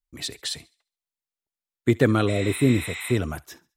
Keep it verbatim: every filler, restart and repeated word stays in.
Pitemmällä oli siniset silmät